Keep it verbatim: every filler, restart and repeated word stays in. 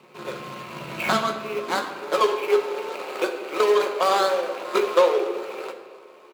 charity and fellowship that glorify the soul.